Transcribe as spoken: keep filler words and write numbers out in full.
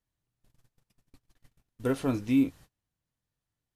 preference دي